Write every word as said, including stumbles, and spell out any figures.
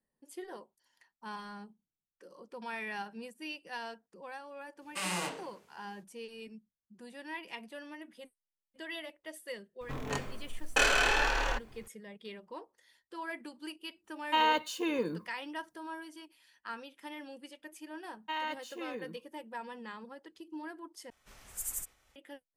ছিল। আহ তো তোমার মিউজিক, ওরা ওরা তোমার কি বলতো, আহ, যে দুজনের একজন মানে ভেতরের একটা সেলফ, ওর একটা নিজস্ব সেলফ ওর ভিতরে লুকিয়েছিল আর কি, এরকম। তো ওরা ডুপ্লিকেট তোমার রোল করতো Achoo. Kind of. তোমার ওই যে আমির খানের মুভি যেটা ছিল না, তুমি হয়তো বা ওটা Achoo. দেখে থাকবে, আমার নাম হয়তো ঠিক মনে পড়ছে না।